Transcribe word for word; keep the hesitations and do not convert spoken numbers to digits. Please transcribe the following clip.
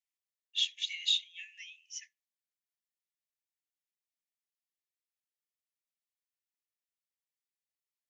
是不是也是一样的影响？